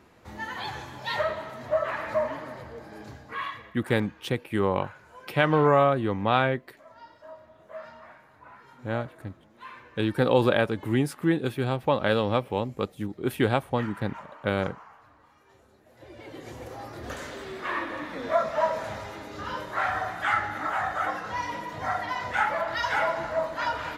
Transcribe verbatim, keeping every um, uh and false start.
You can check your camera, your mic. Yeah, you can. Uh, you can also add a green screen if you have one. I don't have one, but you, if you have one, you can. Uh,